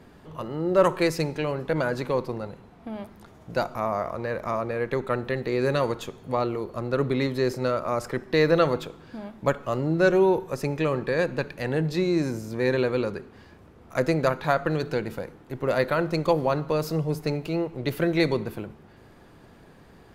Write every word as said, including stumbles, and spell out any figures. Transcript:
అందరు ఒకే సింక్లో ఉంటే మ్యాజిక్ అవుతుందని. ఆ నెరేటివ్ కంటెంట్ ఏదైనా అవ్వచ్చు, వాళ్ళు అందరూ బిలీవ్ చేసిన ఆ స్క్రిప్ట్ ఏదైనా అవ్వచ్చు, బట్ అందరూ సింక్లో ఉంటే దట్ ఎనర్జీ ఈజ్ వేరే లెవెల్. అది I think that happened with thirty five. ఇప్పుడు I can't think of one person who's thinking differently about the film.